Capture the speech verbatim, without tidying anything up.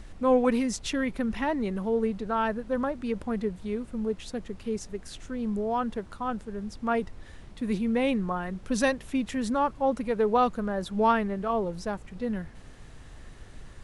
Nor would his cheery companion wholly deny that there might be a point of view from which such a case of extreme want of confidence might, to the humane mind, present features not altogether welcome as wine and olives after dinner.